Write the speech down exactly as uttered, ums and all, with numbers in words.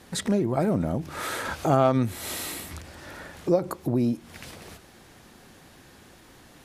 Ask me. I don't know. Um, look, we